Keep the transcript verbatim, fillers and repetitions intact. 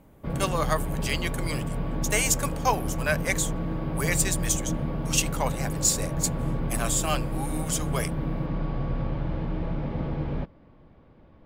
pillar of her Virginia community, stays composed when her ex weds his mistress, who she caught having sex, and her son moves away.